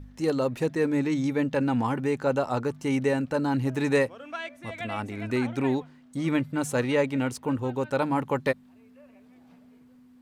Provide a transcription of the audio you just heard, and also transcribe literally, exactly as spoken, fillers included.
ವ್ಯಕ್ತಿಯ ಲಭ್ಯತೆಯ ಮೇಲೆ ಈವೆಂಟ್ ಅನ್ನ ಮಾಡ್ಬೇಕಾದ ಅಗತ್ಯ ಇದೆ ಅಂತ ನಾನ್ ಹೆದ್ರಿದೆ, ಮತ್ ನಾನ್ ಇಲ್ದೇ ಇದ್ರೂ ಈವೆಂಟ್ನ ಸರಿಯಾಗಿ ನಡ್ಸ್ಕೊಂಡ್ ಹೋಗೋ ತರ ಮಾಡ್ಕೊಟ್ಟೆ.